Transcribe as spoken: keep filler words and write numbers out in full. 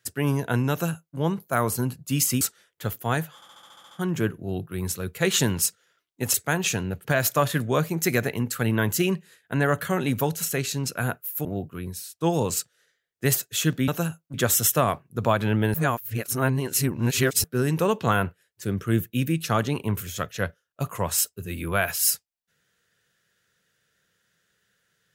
bringing another one thousand D C to five hundred Walgreens locations. Expansion. The pair started working together in twenty nineteen, and there are currently Volta stations at four Walgreens stores. This should be another just a start. The Biden administration has a billion dollar plan to improve E V charging infrastructure across the U S.